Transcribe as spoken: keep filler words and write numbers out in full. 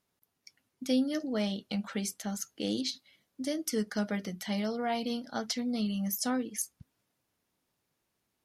Daniel Way and Christos Gage then took over the title writing alternating stories.